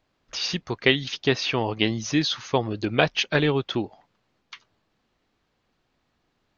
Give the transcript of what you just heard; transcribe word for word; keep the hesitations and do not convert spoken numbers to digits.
Il participe aux qualifications organisées sous forme de matchs aller-retour.